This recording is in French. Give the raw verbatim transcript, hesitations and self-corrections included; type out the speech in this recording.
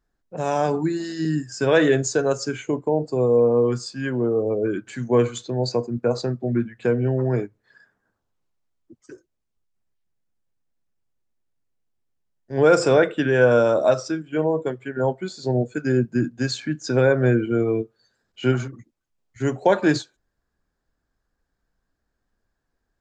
Ah oui, c'est vrai, il y a une scène assez choquante euh, aussi où euh, tu vois justement certaines personnes tomber du camion et ouais, c'est vrai qu'il est euh, assez violent comme film. Et en plus, ils en ont fait des, des, des suites, c'est vrai, mais je, je, je, je crois que les